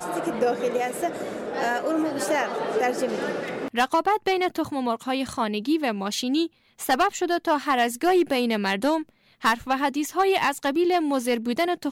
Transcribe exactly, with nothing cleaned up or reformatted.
داخلی است اون بیشتر ترجیح میدم. رقابت بین تخم مرغ‌های خانگی و ماشینی سبب شده تا هر از گاهی بین مردم حرف و حدیث‌های از قبیل مضر بودن تخم